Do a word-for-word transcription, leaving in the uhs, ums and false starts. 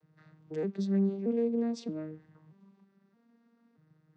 Джой, позвони Юлии Игнатьевой.